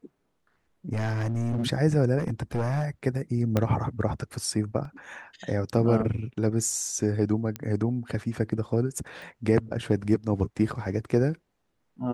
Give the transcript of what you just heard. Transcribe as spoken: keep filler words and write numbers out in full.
يعني مش عايزة ولا لا، انت بتبقى قاعد كده ايه مرحرح براحتك في الصيف بقى. اه. يعتبر لابس هدومك هدوم خفيفة كده خالص، جايب بقى شوية جبنة وبطيخ وحاجات كده،